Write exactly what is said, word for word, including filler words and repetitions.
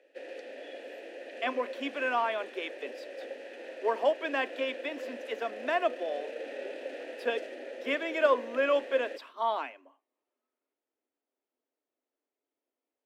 And we're keeping an eye on Gabe Vincent. We're hoping that Gabe Vincent is amenable to giving it a little bit of time.